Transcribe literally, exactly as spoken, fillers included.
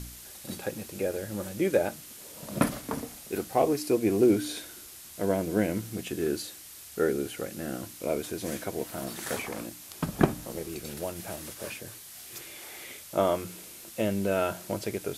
and tighten it together. And when I do that, it'll probably still be loose around the rim, which it is very loose right now, but obviously there's only a couple of pounds of pressure in it, or maybe even one pound of pressure. Um, and uh, once I get those